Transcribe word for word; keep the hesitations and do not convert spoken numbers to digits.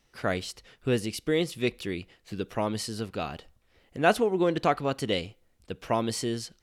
Christ, who has experienced victory through the promises of God. And that's what we're going to talk about today, the promises